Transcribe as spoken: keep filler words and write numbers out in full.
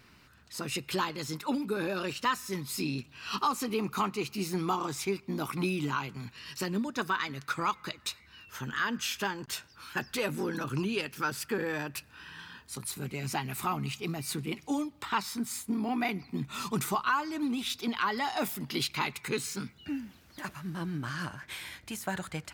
Solche Kleider sind ungehörig, das sind sie. Außerdem konnte ich diesen Morris Hilton noch nie leiden. Seine Mutter war eine Crockett. Von Anstand hat der wohl noch nie etwas gehört. Sonst würde er seine Frau nicht immer zu den unpassendsten Momenten und vor allem nicht in aller Öffentlichkeit küssen. Aber Mama, dies war doch der